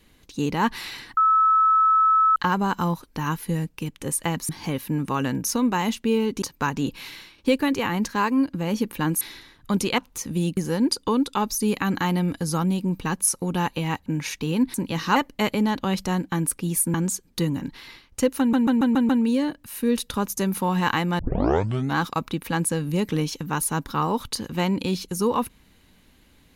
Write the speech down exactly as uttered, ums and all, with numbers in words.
jeder. Aber auch dafür gibt es Apps, die helfen wollen. Zum Beispiel die Buddy. Hier könnt ihr eintragen, welche Pflanzen und die Apps wie sind und ob sie an einem sonnigen Platz oder Erden stehen. Ihr habt, erinnert euch dann ans Gießen, ans Düngen. Tipp von, von, von, von mir, fühlt trotzdem vorher einmal nach, ob die Pflanze wirklich Wasser braucht. Wenn ich so oft